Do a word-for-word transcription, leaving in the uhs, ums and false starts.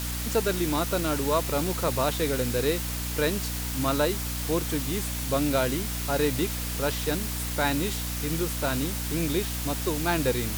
ಪ್ರಪಂಚದಲ್ಲಿ ಮಾತನಾಡುವ ಪ್ರಮುಖ ಭಾಷೆಗಳೆಂದರೆ French, Malay, Portuguese, Bengali, Arabic, Russian, Spanish, Hindustani, English ಮತ್ತು ಮ್ಯಾಂಡರಿನ್.